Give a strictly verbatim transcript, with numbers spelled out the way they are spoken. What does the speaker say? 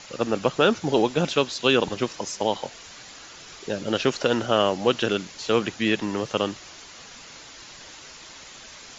غنى البخ ما ينفع موجهة للشباب الصغير. أنا أشوفها الصراحة يعني أنا شفتها إنها موجهة للشباب الكبير، إنه مثلا